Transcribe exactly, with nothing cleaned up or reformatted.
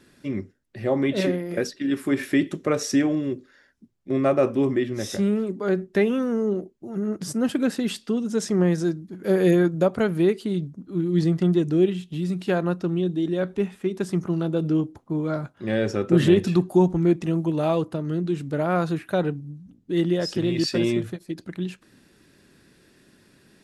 Sim, realmente É, parece que ele foi feito para ser um, um nadador mesmo, né, cara? sim, eh, tem. um- um- Se não chega a ser estudos assim, mas é, é, dá pra ver que os entendedores dizem que a anatomia dele é a perfeita assim para um nadador, porque a- É, o jeito do exatamente. corpo meio triangular, o tamanho dos braços, cara, ele aquele Sim, ali parece que ele sim. foi feito para aquele